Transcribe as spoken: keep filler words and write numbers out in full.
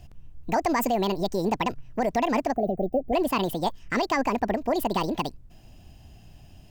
கௌதம் வாசுதேவ் மேனன் இயக்கிய இந்த படம் ஒரு தொடர் மருத்துவ கொலைகள் குறித்து புலன் விசாரணை செய்ய அமெரிக்காவுக்கு அனுப்பப்படும் போலீஸ் அதிகாரியின் கதை.